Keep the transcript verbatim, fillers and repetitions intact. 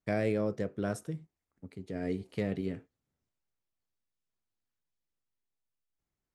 caiga o te aplaste, como que ya ahí quedaría.